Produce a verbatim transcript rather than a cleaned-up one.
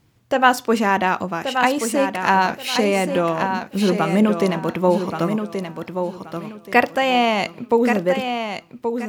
Ta vás požádá o váš I S I C a vše je do zhruba minuty nebo dvou hotovo. Karta je pouze, vir, pouze